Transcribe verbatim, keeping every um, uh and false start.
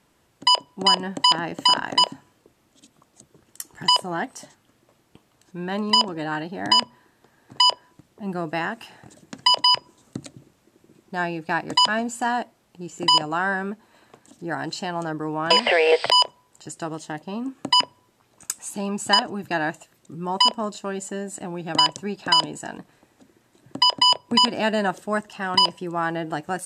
one five five. Press select, menu, we'll get out of here and go back. Now you've got your time set, you see the alarm, you're on channel number one, just double checking. Same set, we've got our th multiple choices and we have our three counties in. We could add in a fourth county if you wanted, like let's